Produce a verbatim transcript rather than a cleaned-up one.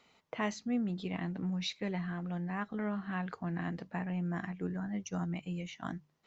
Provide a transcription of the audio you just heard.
تصمیم میگیرند مشکل حمل و نقل را حل کنند برای معلولان جامعهشان